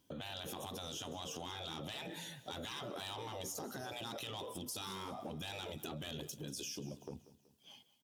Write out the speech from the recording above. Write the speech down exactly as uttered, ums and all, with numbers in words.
לפחות איזה שבוע, שבועיים לאבד. אגב, היום המשחק היה נראה כאילו הקבוצה עודנה מתאבלת באיזשהו מקום.